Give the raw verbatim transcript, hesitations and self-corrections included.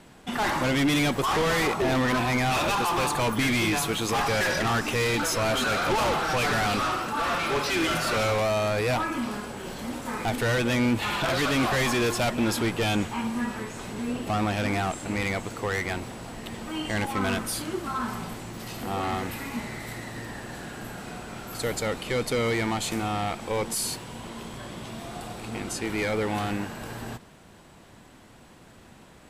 I'm going to be meeting up with Corey, and we're going to hang out at this place called B B's, which is like a, an arcade slash like playground. So uh, yeah, after everything everything crazy that's happened this weekend, finally heading out and meeting up with Corey again here in a few minutes. Um, starts out Kyoto, Yamashina, Otsu. Can't see the other one.